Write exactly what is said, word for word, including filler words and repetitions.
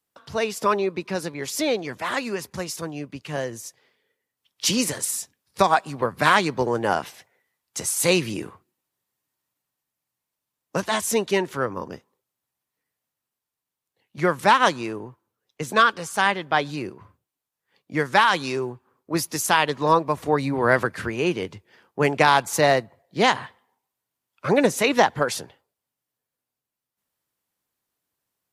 placed on you because of your sin. Your value is placed on you because Jesus thought you were valuable enough to save you. Let that sink in for a moment. Your value is not decided by you. Your value was decided long before you were ever created, when God said, yeah, I'm going to save that person.